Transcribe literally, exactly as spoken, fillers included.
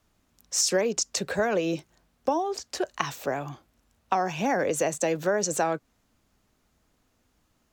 Straight to curly, bald to afro. Our hair is as diverse as our